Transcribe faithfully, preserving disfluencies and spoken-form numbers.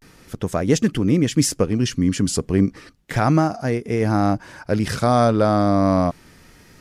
התופעה. יש נתונים, יש מספרים רשמיים שמספרים כמה ההליכה ל...